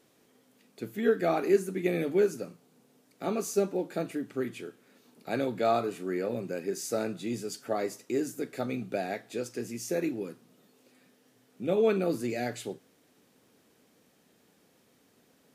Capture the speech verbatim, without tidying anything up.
To fear God is the beginning of wisdom. I'm a simple country preacher. I know God is real and that his son, Jesus Christ, is the coming back just as he said he would. No one knows the actual